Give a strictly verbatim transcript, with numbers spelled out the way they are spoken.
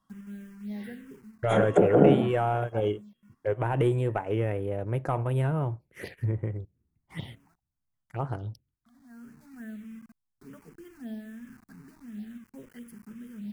Rồi rồi kiểu đi ờ, rồi rồi ba đi như vậy rồi ờ, mấy con có nhớ không? Có hả? Nhưng mà nó cũng biết là, vẫn biết là thôi anh chẳng còn bây giờ